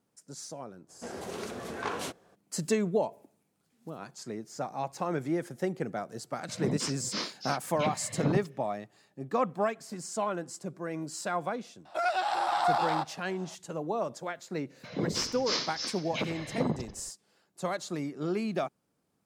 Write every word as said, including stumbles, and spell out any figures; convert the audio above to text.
the silence. To do what? Well, actually, it's our time of year for thinking about this, but actually this is uh, for us to live by. And God breaks his silence to bring salvation, to bring change to the world, to actually restore it back to what he intended, to actually lead us